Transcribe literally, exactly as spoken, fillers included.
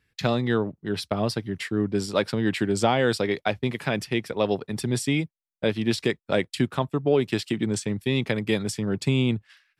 telling your your spouse like your true des- like some of your true desires, like I think it kind of takes that level of intimacy that if you just get like too comfortable, you just keep doing the same thing, kind of get in the same routine,